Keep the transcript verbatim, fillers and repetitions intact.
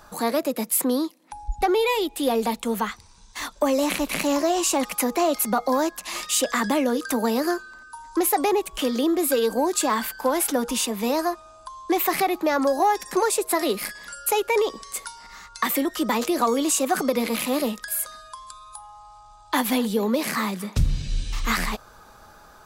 זוכרת את עצמי? תמיד הייתי ילדה טובה. הולכת חרש על קצות האצבעות שאבא לא יתעורר, מסבנת כלים בזהירות שאף כוס לא תישבר, מפחדת מהמורות כמו שצריך, צייתנית. אפילו קיבלתי ראוי לשבח בדרך ארץ. אבל יום אחד, החיים